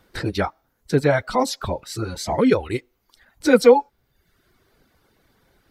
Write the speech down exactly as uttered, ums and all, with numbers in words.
特价，这在 Costco 是少有的。这周